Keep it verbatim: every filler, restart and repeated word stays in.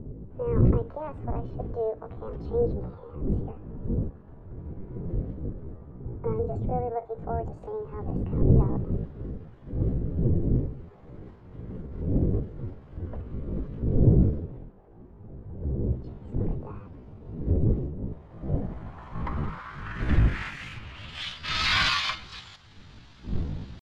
Now, I guess what I should do... Okay, I'm changing hands here. I'm just really looking forward to seeing how this comes out.